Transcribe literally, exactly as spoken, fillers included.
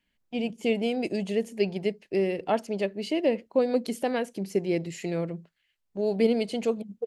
Biriktirdiğim bir ücreti de gidip, eee, artmayacak bir şey de koymak istemez kimse diye düşünüyorum. Bu benim için çok